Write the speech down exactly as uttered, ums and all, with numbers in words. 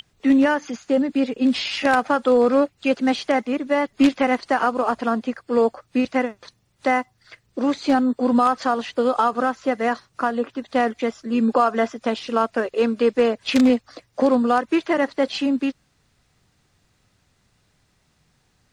Dünya sistemi bir inkişafa doğru getməkdədir və bir tərəfdə Avro-Atlantik blok, bir tərəfdə Rusiyanın qurmağa çalışdığı Avrasiya və ya kollektiv təhlükəsizlik müqaviləsi təşkilatı, M D B kimi qurumlar, bir tərəfdə Çin, bir